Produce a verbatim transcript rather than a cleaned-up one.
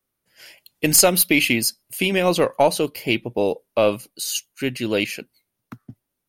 In some species, females are also capable of stridulation.